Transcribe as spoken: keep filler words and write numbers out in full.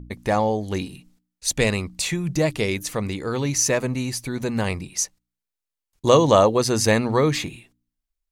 McDowell Lee, spanning two decades from the early seventies through the nineties. Lola was a Zen Roshi.